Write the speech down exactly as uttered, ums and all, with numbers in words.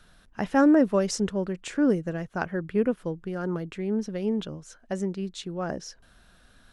I found my voice and told her truly that I thought her beautiful beyond my dreams of angels, as indeed she was.